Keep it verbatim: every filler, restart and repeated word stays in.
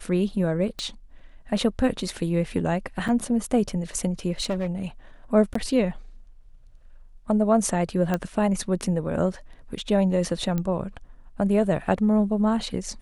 Free, you are rich. I shall purchase for you, if you like, a handsome estate in the vicinity of Cheverny, or of Bracieux. On the one side you will have the finest woods in the world, which join those of Chambord. On the other, admirable marshes,